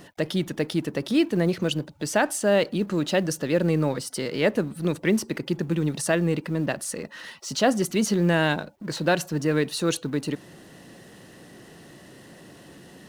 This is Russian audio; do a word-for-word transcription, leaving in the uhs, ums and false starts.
такие-то, такие-то, такие-то, на них можно подписаться и получать достоверные новости. И это, ну, в принципе, какие-то были универсальные рекомендации. Сейчас действительно государство делает все, чтобы эти рекомендации